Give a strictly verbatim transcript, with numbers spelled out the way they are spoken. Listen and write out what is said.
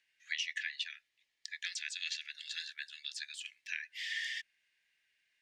回去看一下刚才这二十分钟、三十分钟的这个状态。